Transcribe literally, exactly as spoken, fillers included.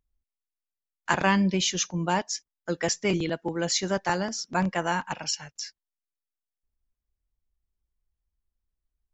Arran d'eixos combats, el castell i la població de Tales van quedar arrasats.